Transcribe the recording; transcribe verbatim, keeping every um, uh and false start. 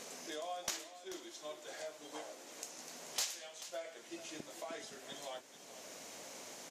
The idea too is not to have the whip bounce back and hit you in the face or anything like that.